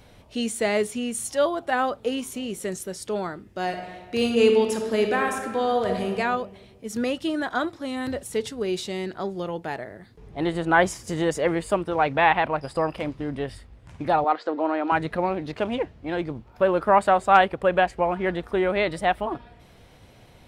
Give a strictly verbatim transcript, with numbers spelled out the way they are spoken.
He says he's still without A C since the storm, but being able to play basketball and hang out is making the unplanned situation a little better. And it's just nice to just, every something like bad happened, like a storm came through, just, you got a lot of stuff going on in your mind, just come on, just come here. You know, you can play lacrosse outside, you can play basketball in here, just clear your head, just have fun.